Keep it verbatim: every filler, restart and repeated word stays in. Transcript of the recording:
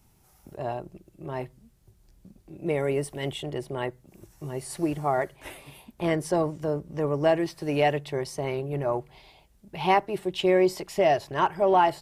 uh, my Mary is mentioned as my my sweetheart, and so the there were letters to the editor saying, you know, happy for Cherry's success, not her life's